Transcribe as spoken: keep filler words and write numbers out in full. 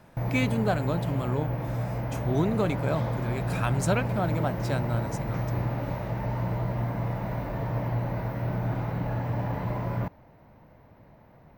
게 해준다는 건 정말로 좋은 거니까요. 그들에게 감사를 표하는 게 맞지 않나 하는 생각도.